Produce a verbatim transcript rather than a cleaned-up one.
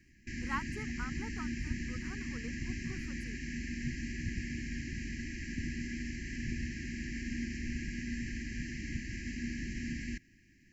রাজ্যের আমলাতন্ত্রের প্রধান হলেন মুখ্য সচিব।